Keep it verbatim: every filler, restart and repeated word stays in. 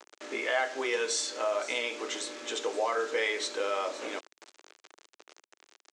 the aqueous uh, ink, which is just a water-based, uh, you know,